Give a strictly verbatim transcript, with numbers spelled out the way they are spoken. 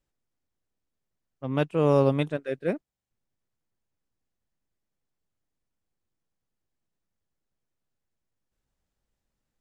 Los metros dos mil treinta y tres.